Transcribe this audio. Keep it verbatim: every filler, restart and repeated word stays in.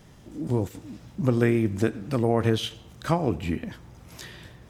will believe that the Lord has called you.